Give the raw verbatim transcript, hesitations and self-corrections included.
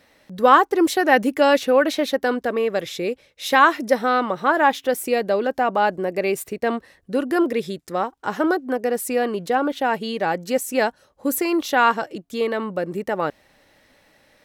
द्वात्रिंशदधिक षोडशशतं तमे वर्षे शाह् जहाँ महाराष्ट्रस्य दौलताबाद् नगरे स्थितं दुर्गं गृहीत्वा अहमद् नगरस्य निजामशाही राज्यस्य हुसेन् शाह् इत्येनं बन्धितवान्।